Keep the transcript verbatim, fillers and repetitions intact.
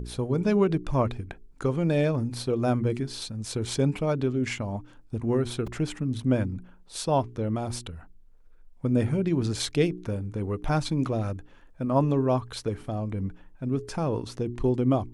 So when they were departed, Gouvernail and Sir Lambegus and Sir Centrai de Luchon, that were Sir Tristram's men, sought their master. When they heard he was escaped then, they were passing glad, and on the rocks they found him, and with towels they pulled him up.